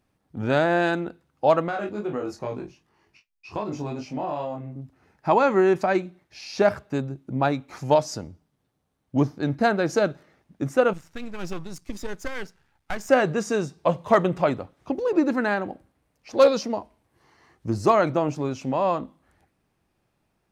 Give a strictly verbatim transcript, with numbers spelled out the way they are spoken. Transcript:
then automatically the bread is kaddish. However, if I shechted my kvasim with intent, I said, instead of thinking to myself, this is kivsei atzeres, I said, this is a carbon taida, completely different animal. Shloi l'shema. V'zarek dam shloi l'shema.